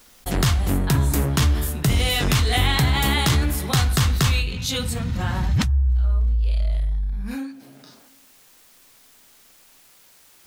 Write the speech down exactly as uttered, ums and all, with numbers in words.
Maryland's one, two, three, Chilton Park.